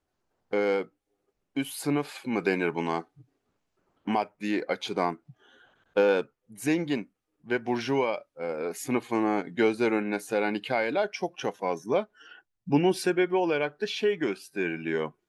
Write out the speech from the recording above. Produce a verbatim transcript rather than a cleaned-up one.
Eee, üst sınıf mı denir buna? Maddi açıdan. Eee, zengin ve burjuva, eee, sınıfını gözler önüne seren hikâyeler çokça fazla. Bunun sebebi olarak da şey gösteriliyor